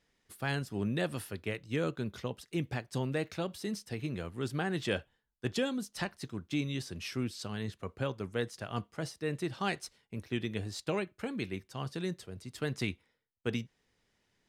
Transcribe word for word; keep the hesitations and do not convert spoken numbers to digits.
Fans will never forget Jurgen Klopp's impact on their club since taking over as manager. The German's tactical genius and shrewd signings propelled the Reds to unprecedented heights, including a historic Premier League title in twenty twenty. But he